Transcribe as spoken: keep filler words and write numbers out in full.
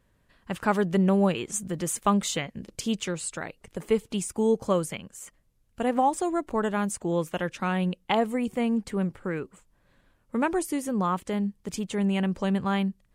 I've covered the noise, the dysfunction, the teacher strike, the fifty school closings. But I've also reported on schools that are trying everything to improve. Remember Susan Lofton, the teacher in the unemployment line?